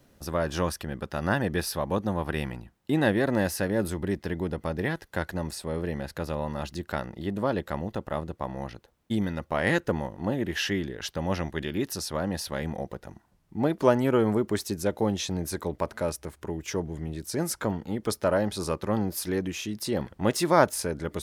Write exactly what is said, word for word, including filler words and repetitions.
называют жесткими ботанами без свободного времени. И, наверное, совет зубрить три года подряд, как нам в свое время сказал наш декан, едва ли кому-то правда поможет. Именно поэтому мы решили, что можем поделиться с вами своим опытом. Мы планируем выпустить законченный цикл подкастов про учебу в медицинском и постараемся затронуть следующие темы. Мотивация для поступления